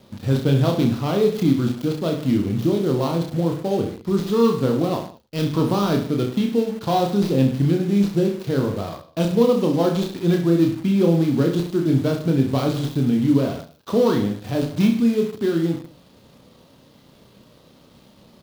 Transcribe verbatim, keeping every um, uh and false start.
has been helping high achievers just like you enjoy their lives more fully, preserve their wealth, and provide for the people, causes, and communities they care about. As one of the largest integrated fee-only registered investment advisors in the U S, Corient has deeply experienced